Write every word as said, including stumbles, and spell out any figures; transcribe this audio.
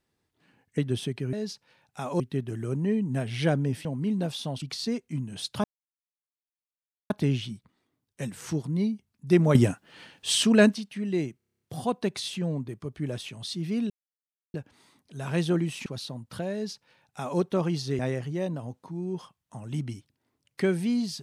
Et de sécurité à autorité de l'ONU n'a jamais fait en mille neuf cent fixer une stratégie. Elle fournit des moyens. Sous l'intitulé « Protection des populations civiles », la résolution soixante-treize a autorisé l'aérienne en cours en Libye. Que vise